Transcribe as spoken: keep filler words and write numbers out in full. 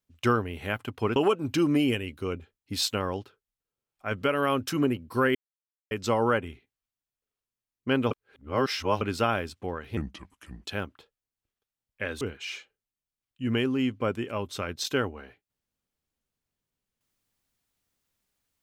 Dermy have to put it. It wouldn't do me any good, he snarled. I've been around too many grades already. Mendel but his eyes bore a hint of contempt. As you wish. You may leave by the outside stairway.